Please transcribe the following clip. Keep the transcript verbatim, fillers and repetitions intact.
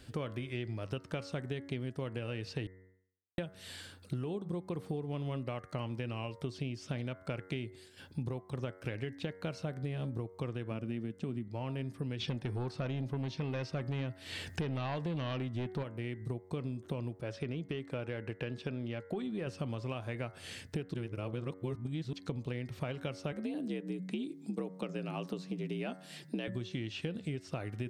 ਤੁਹਾਡੀ ਇਹ ਮਦਦ ਕਰ ਸਕਦੇ ਆ, ਕਿਵੇਂ ਤੁਹਾਡਾ ਇਹ ਸਹੀ load broker four one one dot com ਦੇ ਨਾਲ ਤੁਸੀਂ ਸਾਈਨ ਅਪ ਕਰਕੇ ਬ੍ਰੋਕਰ ਦਾ ਕ੍ਰੈਡਿਟ ਚੈੱਕ ਕਰ ਸਕਦੇ ਹਾਂ, ਬ੍ਰੋਕਰ ਦੇ ਬਾਰੇ ਦੇ ਵਿੱਚ ਉਹਦੀ ਬੌਂਡ ਇਨਫੋਰਮੇਸ਼ਨ ਅਤੇ ਹੋਰ ਸਾਰੀ ਇਨਫੋਰਮੇਸ਼ਨ ਲੈ ਸਕਦੇ ਹਾਂ। ਅਤੇ ਨਾਲ ਦੇ ਨਾਲ ਹੀ ਜੇ ਤੁਹਾਡੇ ਬ੍ਰੋਕਰ ਤੁਹਾਨੂੰ ਪੈਸੇ ਨਹੀਂ ਪੇ ਕਰ ਰਿਹਾ, ਡਿਟੈਂਸ਼ਨ ਜਾਂ ਕੋਈ ਵੀ ਐਸਾ ਮਸਲਾ ਹੈਗਾ ਅਤੇ ਤੁਸੀਂ ਕੰਪਲੇਂਟ ਫਾਈਲ ਕਰ ਸਕਦੇ ਹਾਂ, ਜਿਹਦੇ ਕਿ ਬ੍ਰੋਕਰ ਦੇ ਨਾਲ ਤੁਸੀਂ ਜਿਹੜੀ ਆ ਨੈਗੋਸ਼ੀਏਸ਼ਨ ਇਸ ਸਾਈਡ ਦੇ